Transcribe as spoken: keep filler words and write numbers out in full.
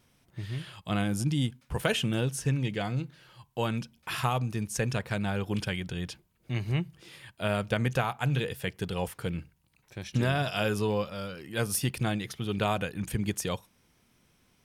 Mhm. Und dann sind die Professionals hingegangen und haben den Center-Kanal runtergedreht. Mhm. Äh, damit da andere Effekte drauf können. Verstehe. Ne? Also, äh, also hier knallen die Explosionen da, da im Film geht es ja auch